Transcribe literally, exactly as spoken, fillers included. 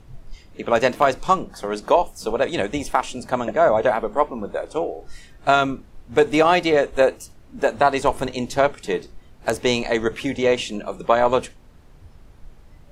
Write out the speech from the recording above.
People identify as punks or as goths or whatever. You know, these fashions come and go. I don't have a problem with that at all. Um, but the idea that, that that is often interpreted as being a repudiation of the biological